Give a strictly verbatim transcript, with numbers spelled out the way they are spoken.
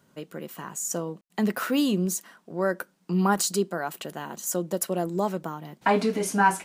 pretty fast. So, and the creams work much deeper after that. So that's what I love about it. I do this mask